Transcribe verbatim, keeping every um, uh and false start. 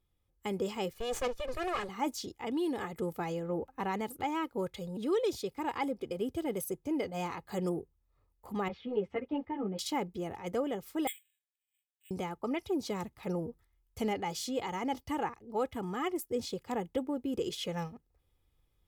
An dai haifi Sarkin Kano Alhaji Aminu Ado Bayero a ranar ɗaya ga watan Yulin shekarar alif da ɗari tara da sittin da ɗaya a Kano, kuma shi ne Sarkin Kano na sha biyar a daular Fulani, da gwamnatin jihar Kano ta naɗa shi a ranar tara ga watan Maris ɗin shekarar dubu biyu da ashirin.